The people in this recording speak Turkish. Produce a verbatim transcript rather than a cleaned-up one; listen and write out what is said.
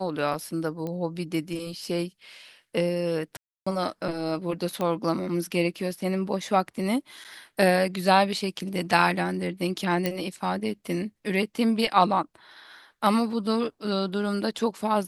oluyor aslında bu hobi dediğin şey. Ee, Bunu e, burada sorgulamamız gerekiyor. Senin boş vaktini e, güzel bir şekilde değerlendirdin, kendini ifade ettin, ürettiğin bir alan. Ama bu dur- e, durumda çok fazla